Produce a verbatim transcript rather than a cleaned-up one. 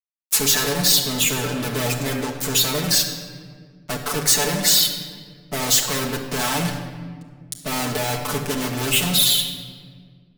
For settings, once you're in the dashboard, look for settings. Uh, click settings, uh, scroll a bit down, and uh, click integrations.